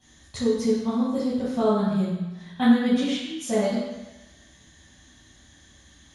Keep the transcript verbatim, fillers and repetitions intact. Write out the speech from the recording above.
told him all that had befallen him, and the magician said,